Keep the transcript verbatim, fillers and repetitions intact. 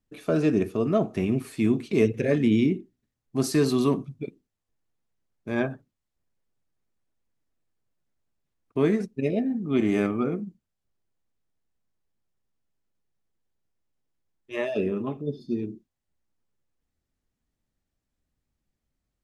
O que fazer dele? Ele falou, não, tem um fio que entra ali, vocês usam, né? Pois é, guria. É, eu não consigo.